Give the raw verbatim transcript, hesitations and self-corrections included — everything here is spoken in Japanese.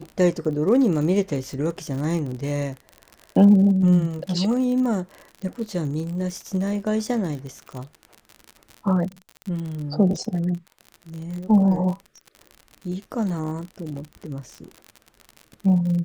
たりとか泥にまみれたりするわけじゃないので、ううん、ん、基確か本今、猫ちゃんみんな室内飼いじゃないですか。に。はい。うん。そうですよね。ね、だからうん。いいかなと思ってます。うん。